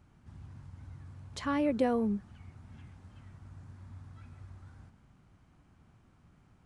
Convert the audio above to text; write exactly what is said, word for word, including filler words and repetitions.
Tire dome.